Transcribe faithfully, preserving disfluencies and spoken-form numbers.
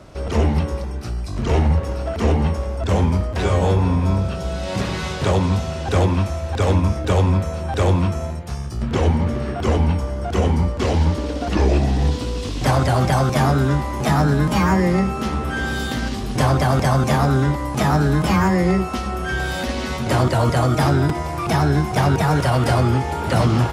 Dum, dum, dum, dum, dum. Dum, dum, dum, dum, dum. Dum, dum, dum, dum, dum. Dum, dum, dum, dum, dum, dum. Dum, dum, dum, dum, dum, dum. Dum, dum, dum, dum, dum, dum, dum, dum, dum, dum.